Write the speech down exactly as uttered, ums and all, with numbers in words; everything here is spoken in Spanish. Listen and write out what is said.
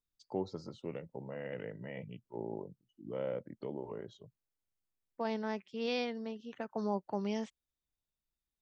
cosas se suelen comer en México, en tu ciudad y todo eso? Bueno, aquí en México como comidas